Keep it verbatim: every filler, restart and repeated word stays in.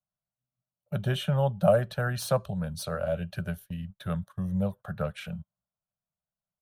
Additional dietary supplements are added to the feed to improve milk production.